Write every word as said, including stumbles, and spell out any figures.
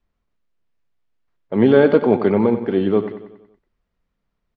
A mí la neta como que no me han creído que